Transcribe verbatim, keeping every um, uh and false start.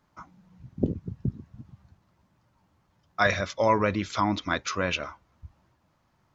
I have already found my treasure.